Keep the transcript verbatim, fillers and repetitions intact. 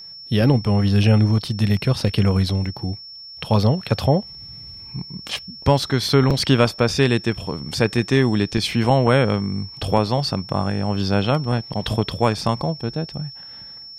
Yann, on peut envisager un nouveau titre des Lakers à quel horizon du coup ? Trois ans ? Quatre ans ? Je pense que selon ce qui va se passer l'été pro- cet été ou l'été suivant, ouais, euh, trois ans, ça me paraît envisageable. Ouais. Entre trois et cinq ans peut-être, ouais.